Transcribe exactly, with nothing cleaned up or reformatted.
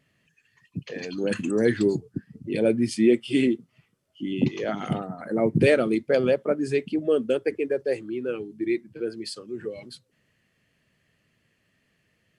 é, não, é, não é jogo. E ela dizia que, que a, ela altera a Lei Pelé para dizer que o mandante é quem determina o direito de transmissão dos jogos.